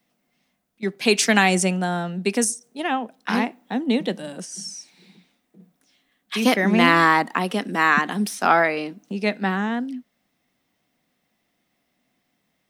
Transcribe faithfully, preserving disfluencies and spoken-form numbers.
you're patronizing them because, you know, I, I'm new to this. Do you I get hear me? mad. I get mad. I'm sorry. You get mad?